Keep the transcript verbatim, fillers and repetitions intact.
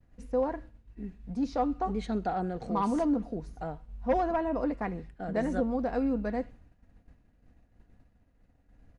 الصور دي شنطه دي شنطه اه من الخوص، معموله من الخوص. اه هو ده بقى اللي انا بقول لك عليه. ده نازل موضه قوي والبنات